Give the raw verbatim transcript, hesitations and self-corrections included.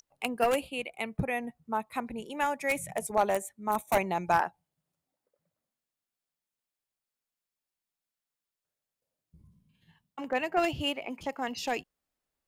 and go ahead and put in my company email address as well as my phone number. I'm going to go ahead and click on show